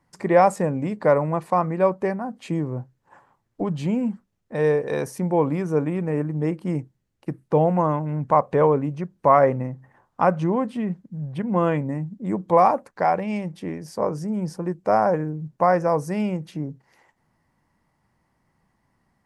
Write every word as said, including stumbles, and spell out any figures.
criassem ali, cara, uma família alternativa. O Jim é, é, simboliza ali, né? Ele meio que, que toma um papel ali de pai, né? A Judy de mãe, né? E o Plato, carente, sozinho, solitário, pais ausente.